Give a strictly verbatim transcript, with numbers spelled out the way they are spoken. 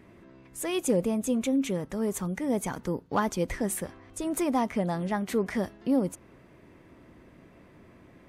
所以酒店竞争者都会从各个角度挖掘特色，尽最大可能让住客拥有